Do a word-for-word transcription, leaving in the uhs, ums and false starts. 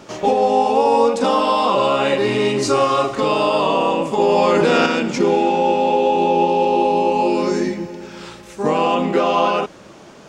O tidings of comfort and joy from God.